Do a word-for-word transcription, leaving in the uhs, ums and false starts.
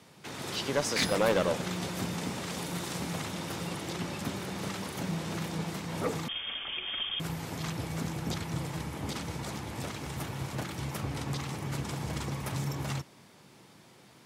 引き出すしかないだろう。